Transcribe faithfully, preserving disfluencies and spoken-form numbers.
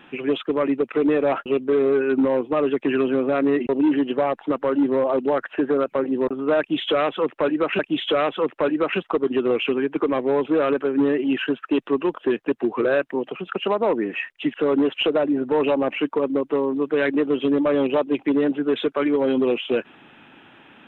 już wnioskowali do premiera, żeby no, znaleźć jakieś rozwiązanie i obniżyć V A T na paliwo albo akcyzę na paliwo. Za jakiś czas od paliwa, jakiś czas od paliwa wszystko będzie droższe. To nie tylko nawozy, ale pewnie i wszystkie produkty typu chleb, bo to wszystko trzeba dowieść. Ci, co nie sprzedali zboża na przykład, no to, no to jak nie dość, że nie mają żadnych pieniędzy, to jeszcze paliwo mają droższe.